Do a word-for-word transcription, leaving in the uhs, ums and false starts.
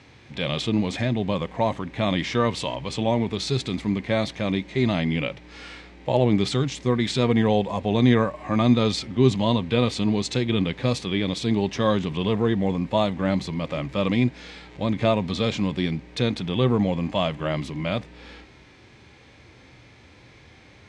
Dennison was handled by the Crawford County Sheriff's Office along with assistance from the Cass County Canine Unit. Following the search, thirty-seven-year-old Apolinar Hernandez Guzman of Dennison was taken into custody on a single charge of delivery more than five grams of methamphetamine, one count of possession with the intent to deliver more than five grams of meth,